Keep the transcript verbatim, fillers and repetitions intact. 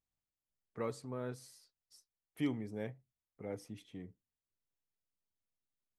próximas filmes, né? Pra assistir.